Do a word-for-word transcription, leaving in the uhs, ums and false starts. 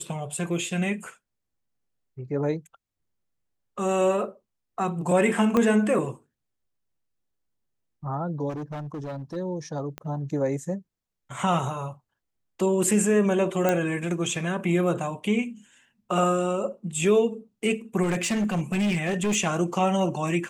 तो आपसे क्वेश्चन एक। ठीक है भाई। अ, आप गौरी खान को जानते हो? हाँ, गौरी खान को जानते हैं, वो शाहरुख खान की वाइफ है। हाँ हाँ। तो उसी से मतलब थोड़ा रिलेटेड क्वेश्चन है। आप ये बताओ कि अ, जो एक प्रोडक्शन कंपनी है जो शाहरुख खान और गौरी